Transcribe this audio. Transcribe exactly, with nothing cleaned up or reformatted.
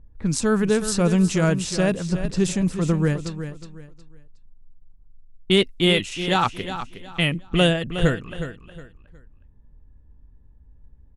Conservative Southern judge said of the petition for the writ, "It is shocking and blood-curdling."